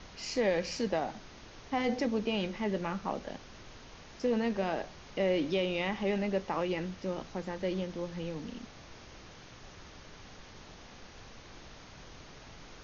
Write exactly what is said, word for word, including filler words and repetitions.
是是的，他这部电影拍的蛮好的，就那个呃演员还有那个导演，就好像在印度很有名。